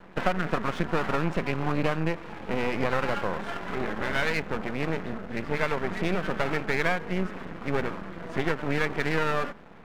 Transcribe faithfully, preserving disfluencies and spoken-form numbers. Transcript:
Nuestro proyecto de provincia, que es muy grande eh, y alberga a todos. Y verdad esto, que viene, les llega a los vecinos totalmente gratis, y bueno, si ellos hubieran querido